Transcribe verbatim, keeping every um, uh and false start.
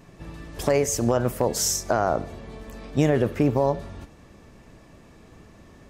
place, a wonderful uh, unit of people.